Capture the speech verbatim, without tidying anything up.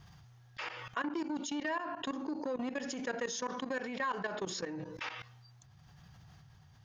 Handik gutxira Turkuko unibertsitate sortu berrira aldatu zen.